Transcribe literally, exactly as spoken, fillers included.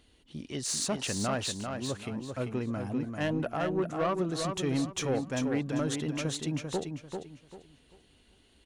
He is such a nice, nice-looking, ugly man, and I would rather listen to him talk than read the most interesting book.